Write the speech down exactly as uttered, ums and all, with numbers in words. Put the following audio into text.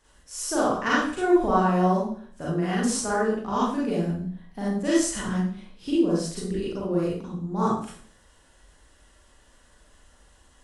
So after a while, the man started off again, and this time he was to be away a month.